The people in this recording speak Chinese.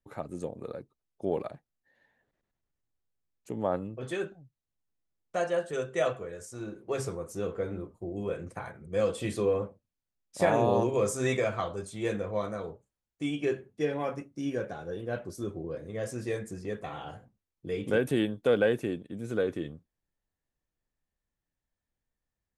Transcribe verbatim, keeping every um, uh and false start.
卡这种的来过来，就蛮……我觉得大家觉得吊诡的是，为什么只有跟湖人谈，没有去说，像我如果是一个好的 G M 的话，那我第一个电话第第一个打的应该不是湖人，应该是先直接打雷霆。雷霆对雷霆一定是雷霆。